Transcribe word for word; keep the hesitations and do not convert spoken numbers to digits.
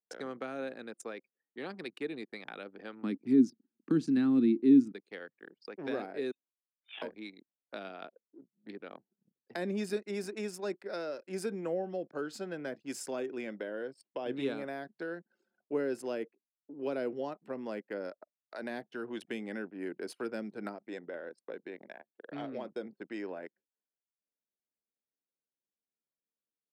him about it, and it's like you're not going to get anything out of him. Like his personality is the characters. Like that right. is how he, uh, you know. And he's a, he's he's like uh he's a normal person in that he's slightly embarrassed by being yeah. an actor, whereas like what I want from like a an actor who's being interviewed is for them to not be embarrassed by being an actor. Mm. I want them to be like,